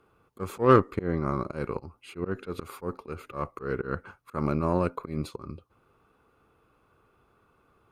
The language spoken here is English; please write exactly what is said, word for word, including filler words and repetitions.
Before appearing on "Idol", she worked as a forklift operator from Inala, Queensland.